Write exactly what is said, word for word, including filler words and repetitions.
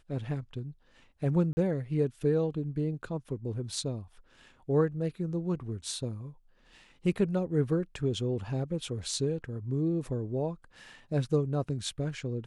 at Hampton, and when there he had failed in being comfortable himself, or in making the Woodwards so. He could not revert to his old habits, or sit, or move, or walk, as though nothing special had